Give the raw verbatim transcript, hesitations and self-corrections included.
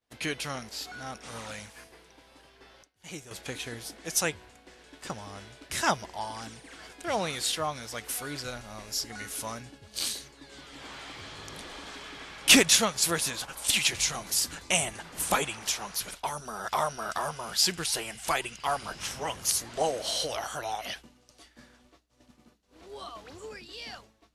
Good Trunks, not really. I hate those pictures. It's like, come on, come on. They're only as strong as like Frieza. Oh, this is gonna be fun. Kid Trunks versus Future Trunks and Fighting Trunks with armor, armor, armor, Super Saiyan Fighting Armor Trunks. Whoa, who are you?